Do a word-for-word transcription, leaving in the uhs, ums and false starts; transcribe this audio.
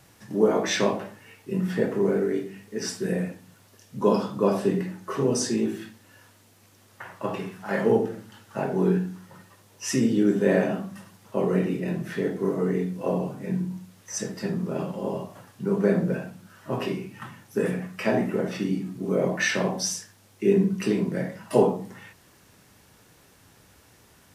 workshop in February is the Gothic cursive. Okay, I hope I will see you there already in February or in September or November. Okay, the calligraphy workshops in Klingberg. Oh,